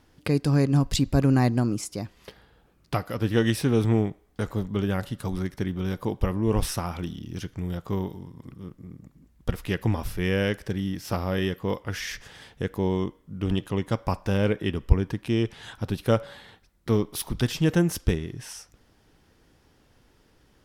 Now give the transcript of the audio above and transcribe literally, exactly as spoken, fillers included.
toho jednoho případu na jednom místě. Tak a teď, když si vezmu, jako byly nějaký kauzy, které byly jako opravdu rozsáhlý, řeknu jako prvky jako mafie, který sahají jako až jako do několika pater i do politiky a teďka to skutečně ten spis